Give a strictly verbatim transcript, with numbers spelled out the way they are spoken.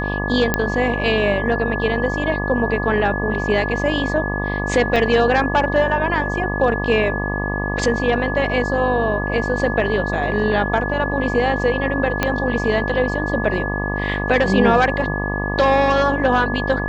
y entonces eh, lo que me quieren decir es como que con la publicidad que se hizo se perdió gran parte de la ganancia porque sencillamente eso eso se perdió, o sea, la parte de la publicidad, ese dinero invertido en publicidad en televisión se perdió, pero si no abarcas todos los ámbitos